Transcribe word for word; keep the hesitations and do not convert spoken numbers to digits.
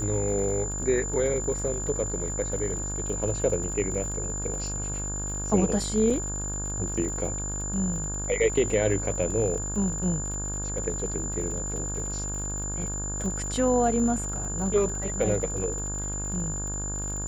あのー、で親御さんとかともいっぱい喋るんですけど、ちょっと話し方似てるなって思ってました。あ、私なんていうか、うん、海外経験ある方の話し方にちょっと似てるなって思ってました。え、特徴ありますか？なんか特徴っていうか、なんかその、うん、